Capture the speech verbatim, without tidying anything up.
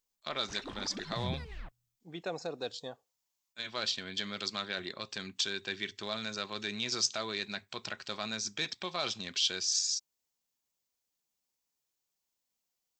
oraz z Jakubem Spychałą. Witam serdecznie. No i właśnie, będziemy rozmawiali o tym, czy te wirtualne zawody nie zostały jednak potraktowane zbyt poważnie przez